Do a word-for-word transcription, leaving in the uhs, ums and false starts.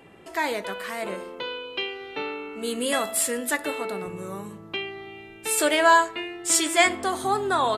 世界へと帰る。耳をつんざくほどの無音。それは自然と本能を